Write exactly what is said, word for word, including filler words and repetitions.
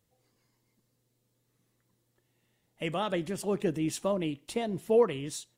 Hey, Bobby, just look at these phony ten forties.